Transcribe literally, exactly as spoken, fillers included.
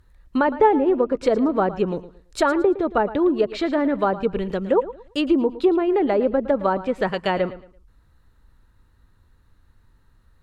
మద్దాలే ఒక చర్మ వాద్యము. చాండేతో పాటు యక్షగాన వాద్య బృందంలో ఇది ముఖ్యమైన లయబద్ధ వాద్య సహకారం.